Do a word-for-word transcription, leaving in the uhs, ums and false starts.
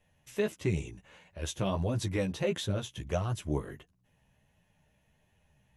fifteen, as Tom once again takes us to God's Word.